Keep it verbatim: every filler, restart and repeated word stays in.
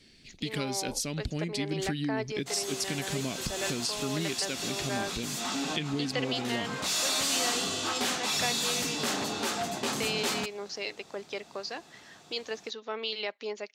Because at some point, even for you, it's it's going to come up. Because for me, it's definitely come up in, in ways more than one. De, no sé, de cualquier cosa, mientras que su familia piensa